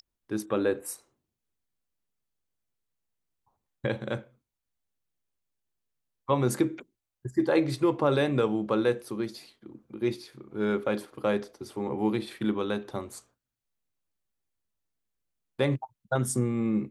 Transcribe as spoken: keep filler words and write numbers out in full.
des Balletts. Komm, es gibt, es gibt eigentlich nur ein paar Länder, wo Ballett so richtig, richtig äh, weit verbreitet ist, wo, wo richtig viele Ballett tanzen. Denk an die ganzen